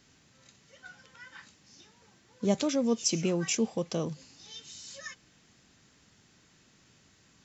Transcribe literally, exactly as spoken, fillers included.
я тоже вот тебе учу hotel